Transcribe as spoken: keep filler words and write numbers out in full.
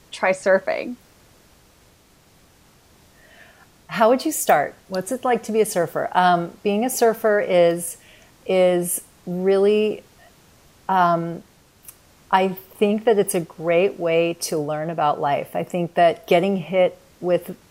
try surfing. How would you start? What's it like to be a surfer? Um, being a surfer is is really, um, I think that it's a great way to learn about life. I think that getting hit with